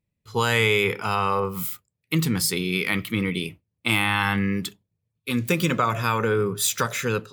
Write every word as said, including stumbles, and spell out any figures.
play of intimacy and community. And in thinking about how to structure the